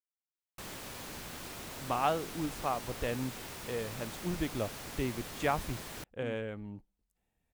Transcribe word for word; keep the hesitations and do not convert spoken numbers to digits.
meget ud fra, hvordan øh, hans udvikler, David Jaffe, øh,